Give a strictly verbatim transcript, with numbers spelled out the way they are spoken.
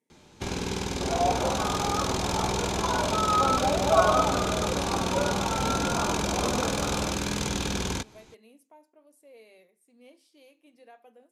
Não vai ter nem espaço pra você se mexer, quem dirá pra dançar.